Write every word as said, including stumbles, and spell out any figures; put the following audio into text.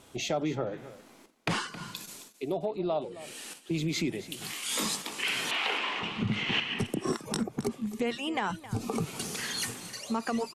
It shall be heard. Enoho Ilalo, please be seated. Belina, Makamuk